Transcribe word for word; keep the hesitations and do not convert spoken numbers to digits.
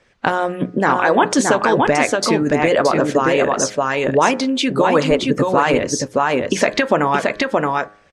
Um, now, I want to now, circle want back to, circle to back the bit about the flyers. About the flyers. Why didn't you go Why ahead with the, flyers? with the flyers? Effective or not? Effective or not?